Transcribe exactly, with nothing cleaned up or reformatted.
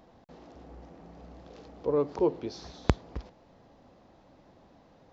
Прокопис.